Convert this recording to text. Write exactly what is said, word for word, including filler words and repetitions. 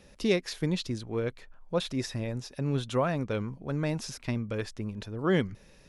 T X finished his work, washed his hands, and was drying them when Mansus came bursting into the room.